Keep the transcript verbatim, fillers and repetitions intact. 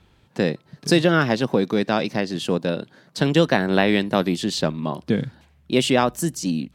对，最重要还是回归到一开始说的成就感的来源到底是什么？对，也许要自己